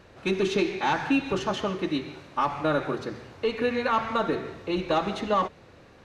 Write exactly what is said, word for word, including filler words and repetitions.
কিন্তু সেই একই প্রশাসনকে দিয়ে আপনারা করেছেন, এই ক্রেডিট আপনাদের। এই দাবি ছিল